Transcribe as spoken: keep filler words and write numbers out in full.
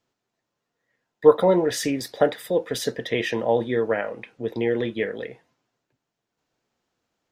Brooklyn receives plentiful precipitation all year round, with nearly yearly.